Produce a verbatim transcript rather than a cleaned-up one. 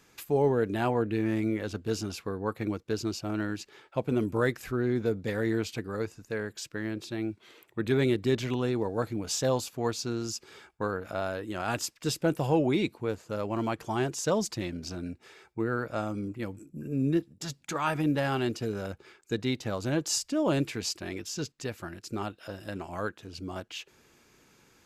forward, now we're doing as a business, we're working with business owners, helping them break through the barriers to growth that they're experiencing. We're doing it digitally. We're working with sales forces. We're, uh, you know, I just spent the whole week with uh, one of my clients' sales teams, and we're, um, you know, n- just driving down into the, the details. And it's still interesting. It's just different. It's not a, an art as much.